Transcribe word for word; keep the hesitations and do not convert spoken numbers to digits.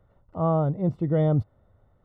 on Instagram.